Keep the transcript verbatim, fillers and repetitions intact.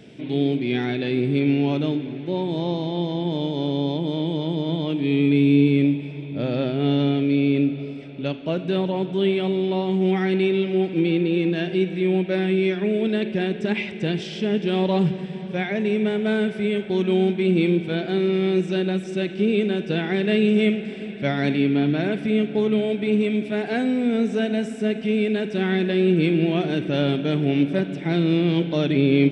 المغضوب عليهم ولا الضالين آمين. لقد رضي الله عن المؤمنين إذ يبايعونك تحت الشجرة فعلم ما في قلوبهم فأنزل السكينة عليهم فعلم ما في قلوبهم فأنزل السكينة عليهم وأثابهم فتحا قريبا.